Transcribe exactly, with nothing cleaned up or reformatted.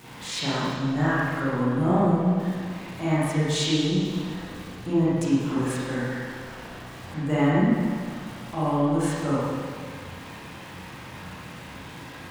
"Shall not go alone," answered she, in a deep whisper. Then all was spoke.